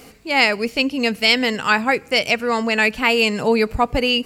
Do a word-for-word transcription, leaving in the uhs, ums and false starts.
Yeah, we're thinking of them, and I hope that everyone went okay in all your property